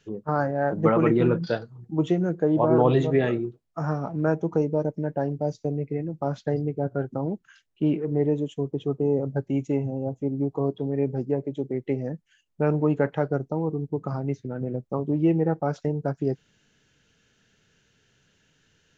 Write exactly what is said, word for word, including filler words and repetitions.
हाँ यार तो बड़ा देखो, बढ़िया लेकिन लगता है मुझे ना कई और बार नॉलेज भी मतलब, आएगी। हाँ मैं तो कई बार अपना टाइम पास करने के लिए ना पास टाइम में क्या करता हूँ कि मेरे जो छोटे छोटे भतीजे हैं या फिर यूँ कहो तो मेरे भैया के जो बेटे हैं, मैं उनको इकट्ठा करता हूँ और उनको कहानी सुनाने लगता हूँ। तो ये मेरा पास टाइम काफी